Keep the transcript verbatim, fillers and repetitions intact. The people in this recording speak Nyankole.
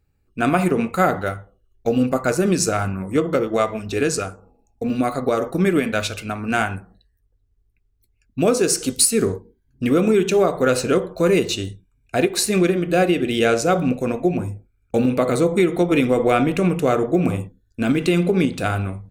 na mahiro mukaaga omu mpaka z'emizaano y'obugabe bwa Bungereza omu mwaka gwa rukumi rwenda ashatu na munaana. Moses Kipsiro niwe mwiruki owakurasireho kukora eki ari kusingura emidaali ebiri ya zaabu mukono gumwe omu mpaka z'okwiruka oburingwa bwa mita omutwaro gumwe na mita enkumi itaano